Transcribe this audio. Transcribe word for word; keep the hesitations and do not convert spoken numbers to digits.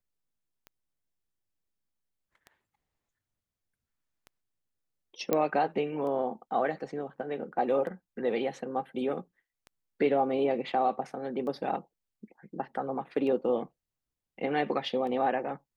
Yo acá tengo, ahora está haciendo bastante calor, debería ser más frío, pero a medida que ya va pasando el tiempo se va, va estando más frío todo. En una época llegó a nevar acá.